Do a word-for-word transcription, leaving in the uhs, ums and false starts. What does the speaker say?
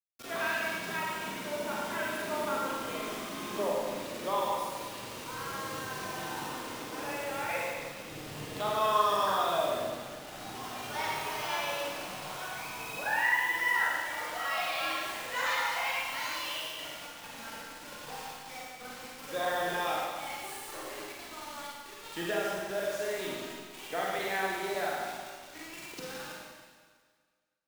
twenty thirteen, going to be our year.